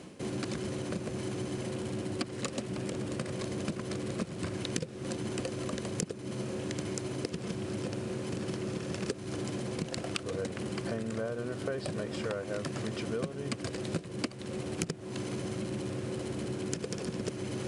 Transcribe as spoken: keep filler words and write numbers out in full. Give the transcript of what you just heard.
Hang that interface and make sure I have reachability.